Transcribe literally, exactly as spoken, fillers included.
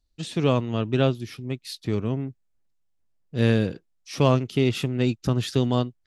Bir sürü an var. Biraz düşünmek istiyorum. Ee, Şu anki eşimle ilk tanıştığım an.